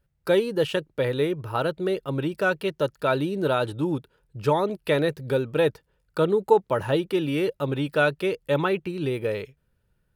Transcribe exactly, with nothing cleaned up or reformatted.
कई दशक पहले भारत में अमरीका के तत्कालीन राजदूत जॉन केनेथ गलब्रेथ कनु को पढ़ाई के लिए अमरीका के एम आई टी ले गए।